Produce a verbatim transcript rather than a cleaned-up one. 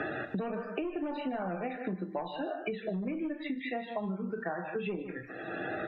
Door het internationale recht toe te passen is onmiddellijk succes van de routekaart verzekerd.